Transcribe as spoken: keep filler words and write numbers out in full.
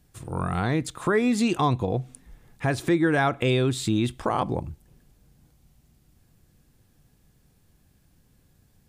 Right. Crazy uncle has figured out A O C's problem.